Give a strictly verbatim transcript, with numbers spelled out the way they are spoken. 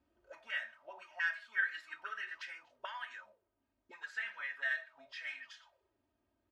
Again, what we have here is the ability to change volume in the same way that we changed